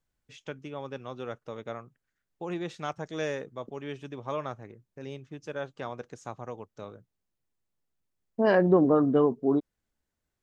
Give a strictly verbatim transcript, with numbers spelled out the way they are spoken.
পরিবেশটার দিকে আমাদের নজর রাখতে হবে, কারণ পরিবেশ না থাকলে বা পরিবেশ যদি ভালো না থাকে তাহলে ইন ফিউচার আর কি আমাদেরকে সাফারও করতে হবে। হ্যাঁ, একদম। কারণ দেখো,